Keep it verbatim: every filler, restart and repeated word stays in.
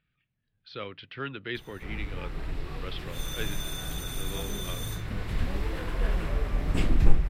So to turn the baseboard heating on in the restaurant, I did the little, uh,